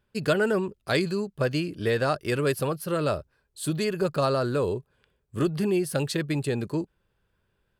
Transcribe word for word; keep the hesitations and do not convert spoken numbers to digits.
ఈ గణనం ఐదు, పది లేదా ఇరవై సంవత్సరాల సుదీర్ఘ కాలాల్లో వృద్ధిని సంక్షేపించేందుకు.